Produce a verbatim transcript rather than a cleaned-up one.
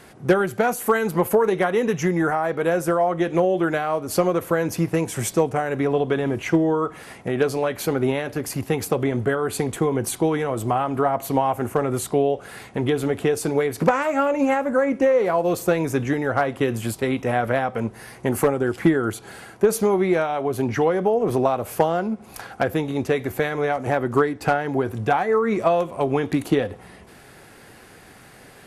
They're his best friends before they got into junior high, but as they're all getting older now, some of the friends he thinks are still trying to be a little bit immature, and he doesn't like some of the antics. He thinks they'll be embarrassing to him at school. You know, his mom drops him off in front of the school and gives him a kiss and waves, "Goodbye, honey, have a great day." All those things that junior high kids just hate to have happen in front of their peers. This movie uh, was enjoyable. It was a lot of fun. I think you can take the family out and have a great time with Diary of a Wimpy Kid.